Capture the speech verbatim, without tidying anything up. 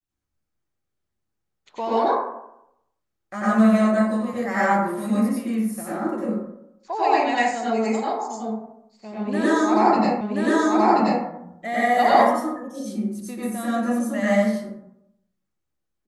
Como? Amanhã da cor do pecado foi no Espírito Santo? Foi, mas são eles não são. São Não, Flórida? não. Flórida? É, é Não? no Sudeste. Espírito Santo é no Sudeste.